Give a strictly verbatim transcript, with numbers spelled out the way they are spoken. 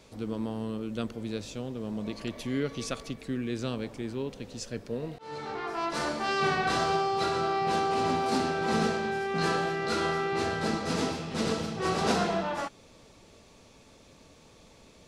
De moments d'improvisation, de moments d'écriture qui s'articulent les uns avec les autres et qui se répondent.